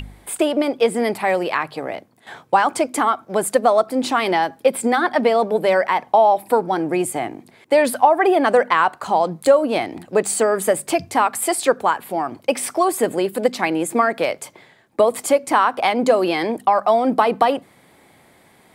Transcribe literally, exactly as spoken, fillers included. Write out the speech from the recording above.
statement isn't entirely accurate. While TikTok was developed in China, it's not available there at all for one reason. There's already another app called Douyin, which serves as TikTok's sister platform, exclusively for the Chinese market. Both TikTok and Douyin are owned by Byte.